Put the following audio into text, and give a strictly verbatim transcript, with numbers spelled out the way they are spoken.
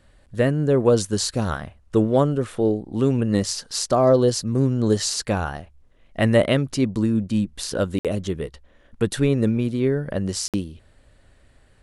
Then there was the sky, the wonderful, luminous, starless, moonless sky, and the empty blue deeps of the edge of it, between the meteor and the sea.